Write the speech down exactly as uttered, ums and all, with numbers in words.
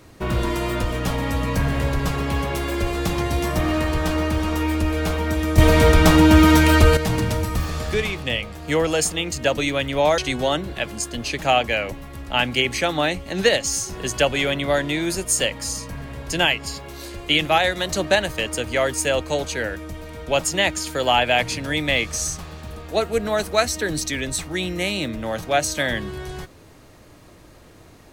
Good evening. You're listening to W N U R H D one, Evanston, Chicago. I'm Gabe Shumway, and this is W N U R News at six. Tonight, the environmental benefits of yard sale culture. What's next for live-action remakes? What would Northwestern students rename Northwestern?